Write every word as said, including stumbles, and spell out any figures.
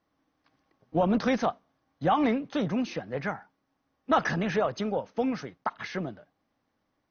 我们推测，杨凌最终选在这儿，那肯定是要经过风水大师们的